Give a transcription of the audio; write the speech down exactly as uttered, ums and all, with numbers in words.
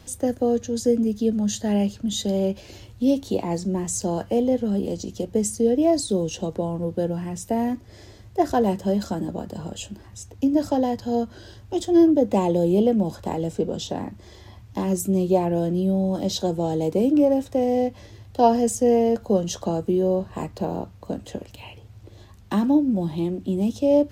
ازدواج و زندگی مشترک میشه یکی از مسائل رایجی که بسیاری از زوجها با آن روبرو هستن دخالت‌های خانواده هاشون هست. این دخالت‌ها میتونن به دلایل مختلفی باشن، از نگرانی و عشق والدین گرفته تا حس کنجکاوی و حتی کنترلگری. اما مهم اینه که